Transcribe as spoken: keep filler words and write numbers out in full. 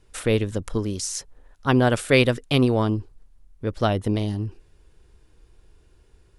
"Afraid of the police? I'm not afraid of anyone," replied the man.